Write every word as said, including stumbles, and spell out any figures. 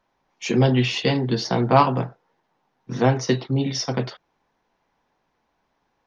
Chemin du Chêne de Saint-Barbe, vingt-sept mille cent quatre-vingts